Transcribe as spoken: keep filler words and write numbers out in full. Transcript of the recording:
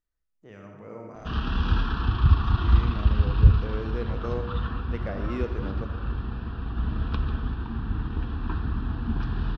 Ya yo no puedo más. Sí, mano, yo, yo te, te noto decaído, te noto